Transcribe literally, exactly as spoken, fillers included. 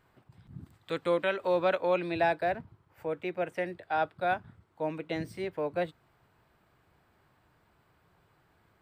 तो total overall मिलाकर चालीस परसेंट आपका कॉम्पिटेंसी फोकस्ड